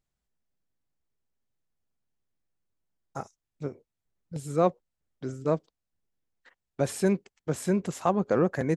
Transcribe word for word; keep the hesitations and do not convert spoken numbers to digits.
آه، ب- بالظبط، بالظبط. بس انت بس انت اصحابك قالوا لك